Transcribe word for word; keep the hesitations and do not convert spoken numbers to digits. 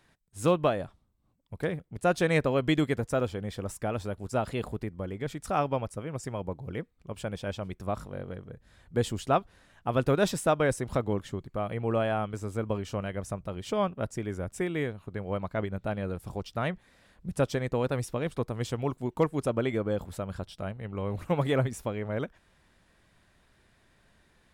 זאת בעיה, אוקיי? מצד שני, אתה רואה בדיוק את הצד השני של הסקאלה, שזו הקבוצה הכי איכותית בליגה, שהיא צריכה ארבע מצבים, לשים ארבע גולים, לא משנה שהיה שם מטווח באיזשהו שלב, אבל אתה יודע שסבא ישים לך גול כשהוא טיפה, אם הוא לא היה מזלזל בראשון, היה גם שם את הראשון, והצילי זה הצילי, אנחנו יודעים, רואה מכבי נתניה זה לפחות שתיים, מצד שני, אתה רואה את המספרים שלו, אתה מבין שמול כל קבוצה בליגה בערך הוא שם אחד שתיים, אם לא, הוא לא מגיע למספרים האלה.